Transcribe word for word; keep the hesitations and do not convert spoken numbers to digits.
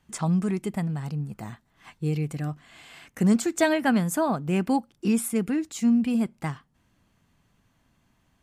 전부를 뜻하는 말입니다. 예를 들어 그는 출장을 가면서 내복 일 습을 준비했다.